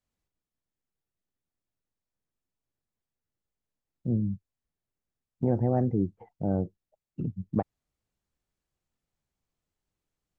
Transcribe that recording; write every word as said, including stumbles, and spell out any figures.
Ừ. Nhưng mà theo anh thì ờ,